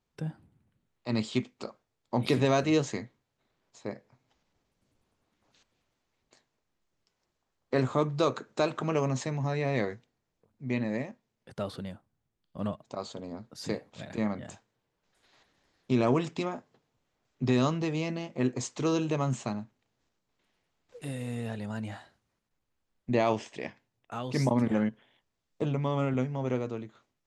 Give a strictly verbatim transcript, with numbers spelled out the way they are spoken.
En Egipto. Aunque es debatido, sí. Sí. El hot dog, tal como lo conocemos a día de hoy, viene de Estados Unidos. ¿O no? Estados Unidos. Sí, Sí, bueno, efectivamente. ya. Y la última, ¿de dónde viene el strudel de manzana? Eh, Alemania. De Austria. Que es más o menos lo Austria. mismo. Es lo más o menos lo mismo, pero católico.